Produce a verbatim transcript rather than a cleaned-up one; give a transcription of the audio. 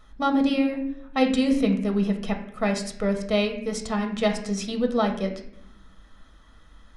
Mama dear, I do think that we have kept Christ's birthday this time just as he would like it.